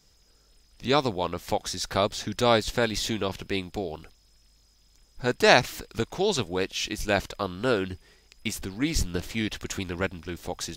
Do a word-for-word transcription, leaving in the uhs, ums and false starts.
the other one of Fox's cubs, who dies fairly soon after being born. Her death, the cause of which is left unknown, is the reason the feud between the red and blue foxes